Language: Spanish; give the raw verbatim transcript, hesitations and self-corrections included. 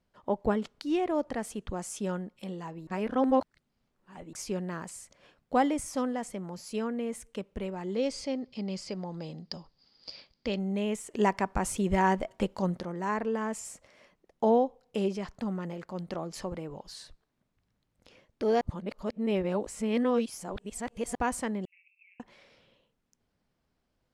o cualquier otra situación en la vida. Hay rombo, adicionás. ¿Cuáles son las emociones que prevalecen en ese momento? ¿Tenés la capacidad de controlarlas o ellas toman el control sobre vos? Todas las cosas pasan en la vida